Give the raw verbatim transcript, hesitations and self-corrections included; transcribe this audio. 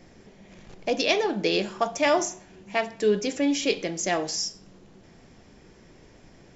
At the end of the day, hotels have to differentiate themselves